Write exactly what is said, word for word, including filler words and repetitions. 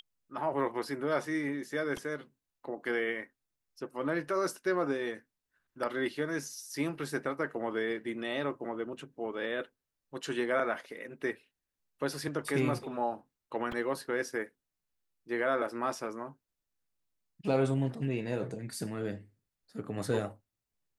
No, pero pues sin duda sí, sí ha de ser como que de suponer y todo este tema de las religiones siempre se trata como de dinero, como de mucho poder, mucho llegar a la gente. Por eso siento que es más Sí, como, como el negocio ese, llegar a las masas, ¿no? claro, es un montón de dinero también que se mueve, o sea, como sea.